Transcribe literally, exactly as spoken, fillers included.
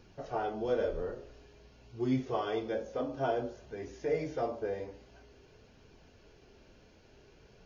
time, whatever, we find that sometimes they say something